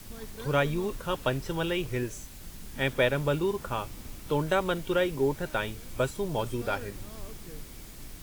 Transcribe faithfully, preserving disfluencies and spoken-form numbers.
थुराइयूर खां Panchamalai hills ऐं पेरम्बलूर खां तोंडामंतुराई ॻोठ ताईं बसूं मौजूदु आहिनि।